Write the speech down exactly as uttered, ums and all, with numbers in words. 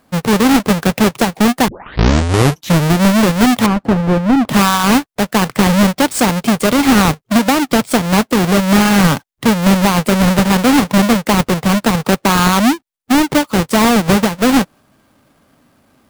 ผู้ได้รับผลกระทบจากโครงการศูนย์เมืองหลวงมุ่นท้าของหลวงมุ่นท้าประกาศขายเงินจัดสรรที่จะได้หาบอยู่บ้านจัดสรรมาตีลงมาถึงเงินวางจะยังประธานได้หักของดังกล่าวเป็นทางการก็ตามเนื่องเพราะเขาเจ้าว่าอยากได้หัก